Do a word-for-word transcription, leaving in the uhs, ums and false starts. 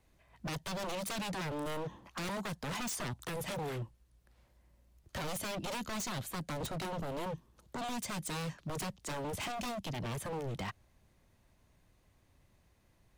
마땅한 일자리도 없는 아무것도 할 수 없던 상황. 더 이상 잃을 것이 없었던 조경보는 꿈을 찾아 무작정 상경길에 나섭니다.